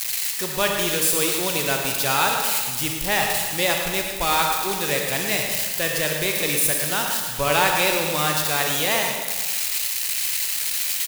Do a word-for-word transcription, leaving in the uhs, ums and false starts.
कबड्डी रसोई होने का विचार जिथे मैं अपने पाक हुनरे कन्नै तजर्बे करी सकना बड़ा गै रोमांचकारी है।